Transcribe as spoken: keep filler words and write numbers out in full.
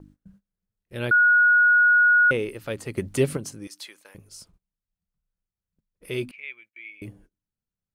And I A if I take a difference of these two things. A K would be